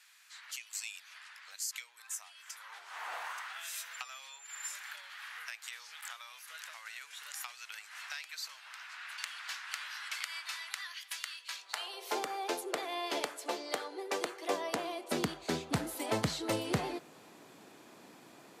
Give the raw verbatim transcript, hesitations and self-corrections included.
cuisine. Let's go inside. Hello. Welcome. Thank you. Hello. Welcome. How are you? How's it doing? Thank you so much.